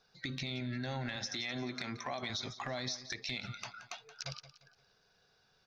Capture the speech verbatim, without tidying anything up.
became known as the Anglican Province of Christ the King.